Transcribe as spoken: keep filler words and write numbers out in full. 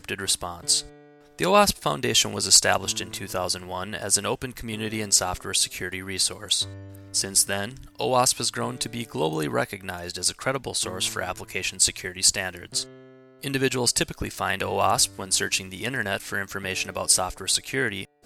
response. The OWASP Foundation was established in two thousand one as an open community and software security resource. Since then, OWASP has grown to be globally recognized as a credible source for application security standards. Individuals typically find OWASP when searching the internet for information about software security